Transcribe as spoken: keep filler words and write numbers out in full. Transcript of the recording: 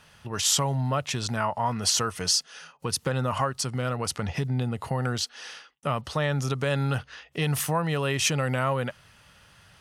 where so much is now on the surface. What's been in the hearts of men or what's been hidden in the corners. Uh, plans that have been in formulation are now in